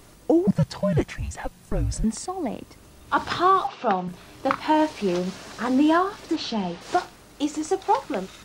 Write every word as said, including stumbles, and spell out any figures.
All the toiletries have frozen solid. Apart from the perfume and the aftershave. But is this a problem?